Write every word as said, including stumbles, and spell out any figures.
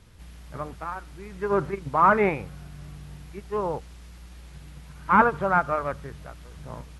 এবং তার বীর্যবতী বাণী কিছু আলোচনা করবার চেষ্টা করতাম।